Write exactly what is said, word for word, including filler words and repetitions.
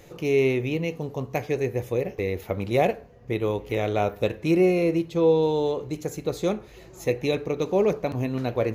que viene con contagio desde afuera, eh, familiar, pero que al advertir eh, dicho, dicha situación se activa el protocolo, estamos en una cuarentena.